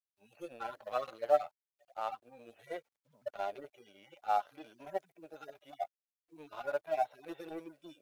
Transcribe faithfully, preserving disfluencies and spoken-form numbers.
مجھے ناگوار لگا آپ نے مجھے بتانے کے لیے آخری لمحے تک انتظار کیا. تمہارا آسانی سے نہیں ملتی.